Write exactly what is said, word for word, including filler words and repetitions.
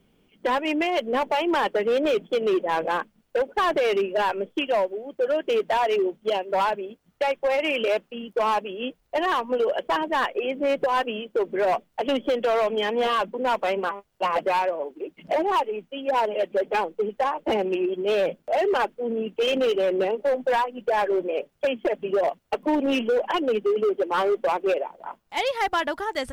ဒါပေမဲ့နောက်ပိုင်းမှာသတင်းတွေဖြစ်နေတာကဒုက္ခတွေတွေကမရှိတော့ဘူးသူတို့ဒေသတွေကိုပြန်သွားပြီးတိုက်ပွဲတွေလည်းပြီးသွားပြီးအဲ့ဒါမလို့အစအစအေးဆေးသွားပြီးဆိုပြီးတော့အလူရှင်တော်တော်များများခုနောက်ပိုင်းမှာလာကြတော့ဘူးလေအဲ့ဒါတွေသိရတဲ့အတွက်ကြောင့်ဒေသခံတွေနဲ့အဲ့မှာကူညီပေးနေတဲ့လမ်းကုန်းပရာဟိတတို့နဲ့ထိတ်ဆက်ပြီးတော့အကူအညီလိုအပ်နေသေးလို့ကျွန်တော်တို့သွားခဲ့တာပါအဲ့ဒီဟိုက်ပါဒုက္ခသည်စ